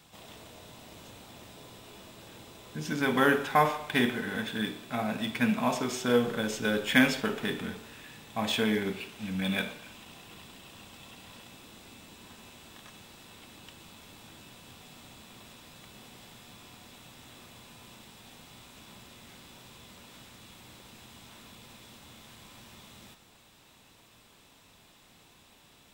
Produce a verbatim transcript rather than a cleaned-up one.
This is a very tough paper. Actually, uh, it can also serve as a transfer paper. I'll show you in a minute.